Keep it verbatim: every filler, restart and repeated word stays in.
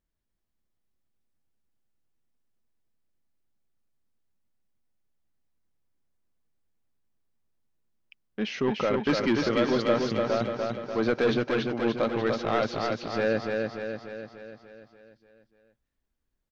Fechou, cara. Pesquisa, você vai gostar sim, tá? Depois até já pode voltar a conversar se você quiser.